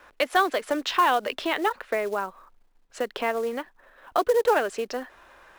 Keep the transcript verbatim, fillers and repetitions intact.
"It sounds like some child that can't knock very well," said Catalina. "Open the door, Lisita."